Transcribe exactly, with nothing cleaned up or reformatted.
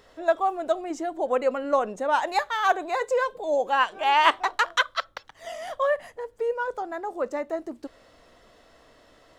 แล้วก็มันต้องมีเชือกผูกเพราะเดี๋ยวมันหล่นใช่ป่ะอันนี้ฮาตรงเนี้ยเชือกผูกอ่ะแกโอ๊ยแฮปปี้มากตอนนั้นหัวใจเต้นตุบ